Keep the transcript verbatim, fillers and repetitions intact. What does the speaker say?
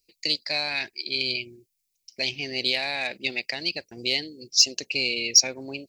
eléctrica y la ingeniería biomecánica también. Siento que es algo muy